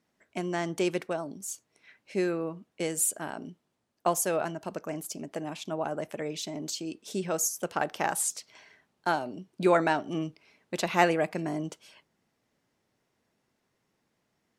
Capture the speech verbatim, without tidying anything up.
and then David Wilms, who is um, also on the public lands team at the National Wildlife Federation. She he hosts the podcast um, Your Mountain, which I highly recommend.